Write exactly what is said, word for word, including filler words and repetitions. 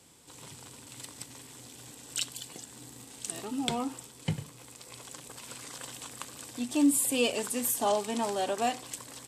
A little more. You can see it's dissolving a little bit.